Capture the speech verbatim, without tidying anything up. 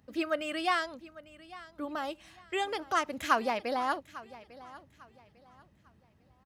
พิมพ์วันนี้หรือยังพิมพ์วันนี้หรือยังรู้ไหมเรื่องนั้นกลายเป็นข่าวใหญ่ไปแล้วข่าวใหญ่ไปแล้วข่าวใหญ่ไปแล้ว